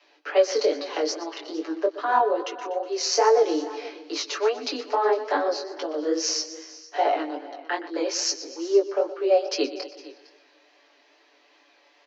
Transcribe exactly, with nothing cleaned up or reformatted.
President has not even the power to draw. His salary is twenty-five thousand dollars per annum unless we appropriate it.